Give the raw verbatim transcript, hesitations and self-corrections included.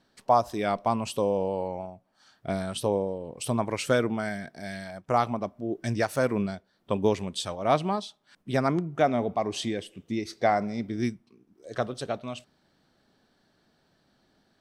προσπάθεια πάνω στο, ε, στο, στο να προσφέρουμε ε, πράγματα που ενδιαφέρουν τον κόσμο της αγοράς μας. Για να μην κάνω εγώ παρουσίαση του τι έχει κάνει, επειδή εκατό τοις εκατό